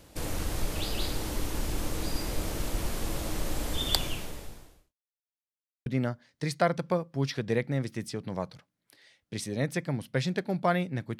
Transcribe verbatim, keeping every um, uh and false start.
Година три стартъпа получиха директна инвестиция от Новатор. Присъединете се към успешните компании, на които